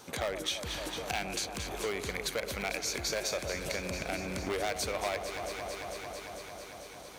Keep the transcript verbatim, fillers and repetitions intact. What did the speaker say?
coach, and all you can expect from that is success, I think, and, and we had to hike